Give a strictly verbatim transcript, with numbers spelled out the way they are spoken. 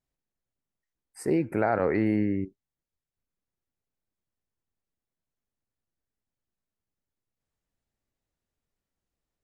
Sí, claro, y